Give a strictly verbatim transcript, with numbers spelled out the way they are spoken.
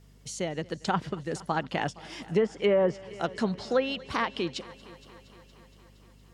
said at the top of this podcast, this is a complete package